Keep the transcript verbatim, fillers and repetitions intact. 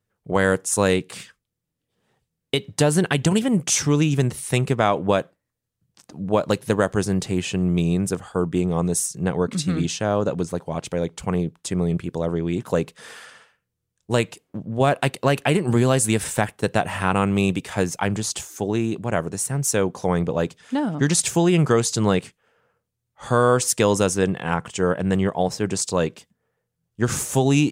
where it's like, it doesn't, I don't even truly even think about what, what like the representation means of her being on this network mm-hmm. T V show that was like watched by like twenty-two million people every week. Like, like what, I, like I didn't realize the effect that that had on me because I'm just fully, whatever, this sounds so cloying, but like, no. you're just fully engrossed in like her skills as an actor. And then you're also just like, you're fully